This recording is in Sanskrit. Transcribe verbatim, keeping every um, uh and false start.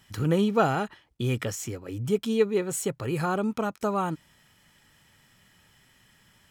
अधुनैव एकस्य वैद्यकीयव्ययस्य परिहारं प्राप्तवान्।